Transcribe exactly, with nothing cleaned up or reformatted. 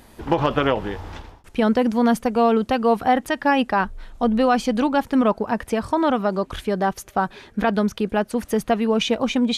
bohaterowie. W piątek dwunastego lutego w R C K i K odbyła się druga w tym roku akcja honorowego krwiodawstwa. W radomskiej placówce stawiło się osiemdziesiąt